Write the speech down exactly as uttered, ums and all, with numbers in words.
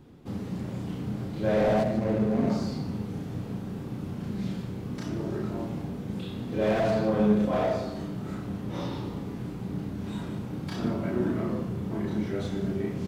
Did I ask more than once? Did I ask more than twice? I don't, I don't remember. Why did you ask me the name?